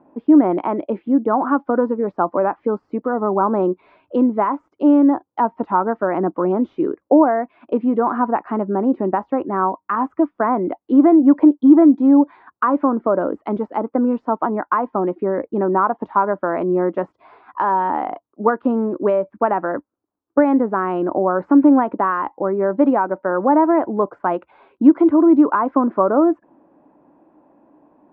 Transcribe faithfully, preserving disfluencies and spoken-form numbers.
human. And if you don't have photos of yourself or that feels super overwhelming, invest in a photographer and a brand shoot. Or if you don't have that kind of money to invest right now, ask a friend. Even you can even do iPhone photos and just edit them yourself on your iPhone if you're, you know, not a photographer and you're just uh, working with whatever, brand design or something like that, or you're a videographer, whatever it looks like. You can totally do iPhone photos